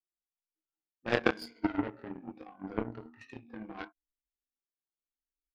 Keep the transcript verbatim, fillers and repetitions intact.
Ja, das bewirkt dann unter anderem durch bestimmte Marken